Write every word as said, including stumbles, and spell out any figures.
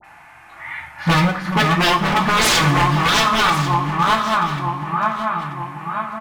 Thanks for